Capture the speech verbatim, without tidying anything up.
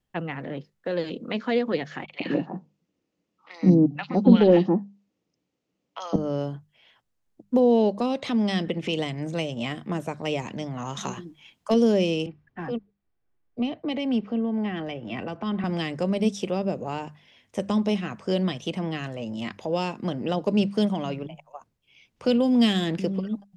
ทำงานเลย ก็เลยไม่ค่อยได้คุยกับใครเลยค่ะ อือืม ม แล้แล้ววคุคุณณโบล่ะคะ? ล่ะคะ? เออ โบก็ทำงานเป็น freelance อะไรอย่างเงี้ย มาสักระยะหนึ่งแล้วอะอืค่ะ ม ก็เลย ค่คือะ ไม่ ไม่ได้มีเพื่อนร่วมงาน อะไรอย่างเงี้ย แล้วตอนทำงานก็ไม่ได้คิดว่าแบบว่าจะต้องไปหาเพื่อนใหม่ที่ทำงาน อะไรอย่างเงี้ย เพราะว่าเหมือนเราก็มีเพื่อนขอองืเราอยู่แล้ม วอะ เพื่อนร่วมงาน อืคือเพื่อนร่วม ม